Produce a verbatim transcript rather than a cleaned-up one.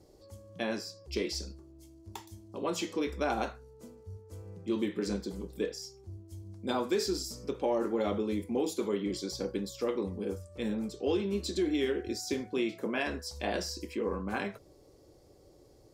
as JSON. Now, once you click that, you'll be presented with this. Now, this is the part where I believe most of our users have been struggling with, and all you need to do here is simply Command S if you're on Mac,